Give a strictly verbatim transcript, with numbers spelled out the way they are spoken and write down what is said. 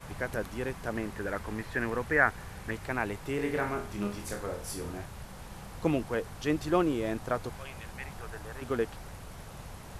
pubblicata direttamente dalla Commissione Europea nel canale Telegram di Notizia Colazione. Comunque, Gentiloni è entrato poi nel merito delle regole che